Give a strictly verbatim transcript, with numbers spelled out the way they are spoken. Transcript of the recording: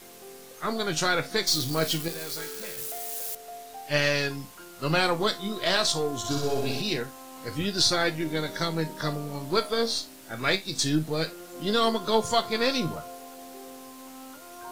I'm going to try to fix as much of it as I can. And no matter what you assholes do over here, if you decide you're going to come and come along with us, I'd like you to, but you know I'm going to go fucking anyway.